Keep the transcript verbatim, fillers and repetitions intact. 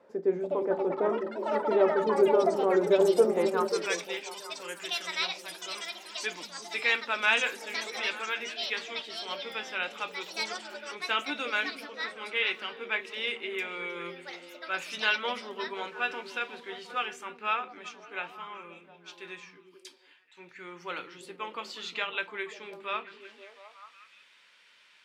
C'était juste en quatre tomes. J'ai l'impression que dans le dernier tome, il a été un peu bâclé. Je pense que ça aurait pu être en cinq tomes. Mais bon, c'était quand même pas mal. C'est juste qu'il y a pas mal d'explications qui sont un peu passées à la trappe, je trouve. Donc c'est un peu dommage. Je trouve que ce manga, il a été un peu bâclé. Et euh, bah, finalement, je ne le recommande pas tant que ça parce que l'histoire est sympa. Mais je trouve que la fin, euh, j'étais déçue. Donc euh, voilà, je sais pas encore si je garde la collection ou pas.